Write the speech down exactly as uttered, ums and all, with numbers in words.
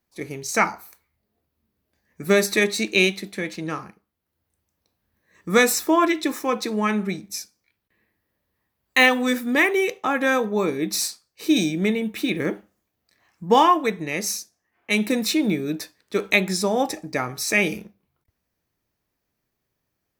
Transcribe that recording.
to himself. Verse thirty-eight to thirty-nine. Verse forty to forty-one reads, And with many other words, he, meaning Peter, bore witness and continued to exhort them, saying,